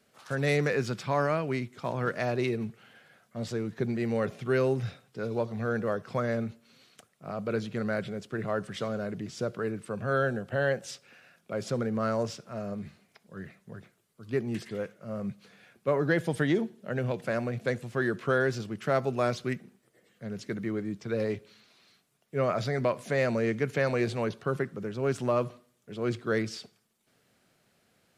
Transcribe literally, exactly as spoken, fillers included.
Her name is Atara. We call her Addie, and honestly, we couldn't be more thrilled to welcome her into our clan. Uh, but as you can imagine, it's pretty hard for Shelly and I to be separated from her and her parents by so many miles. Um, we're, we're, we're getting used to it. Um, but we're grateful for you, our New Hope family. Thankful for your prayers as we traveled last week, and it's good to be with you today. You know, I was thinking about family. A good family isn't always perfect, but there's always love. There's always grace.